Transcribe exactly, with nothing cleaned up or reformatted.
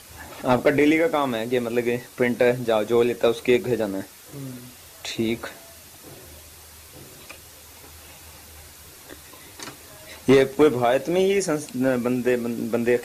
आपका डेली का काम है कि मतलब कि प्रिंटर जाओ जो लेता है उसके घर जाना है? ठीक। ये पूरे भारत में ही बंदे बंदे